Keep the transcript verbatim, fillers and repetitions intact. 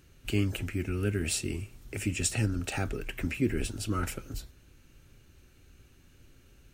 gain computer literacy if you just hand them tablet computers and smartphones.